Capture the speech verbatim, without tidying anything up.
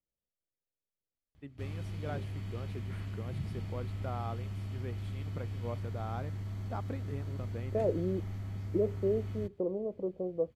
E bem assim gratificante, edificante, que você pode estar além de se divertindo, para quem gosta da área, tá aprendendo também. Né? É, e eu sei que, pelo menos na produção de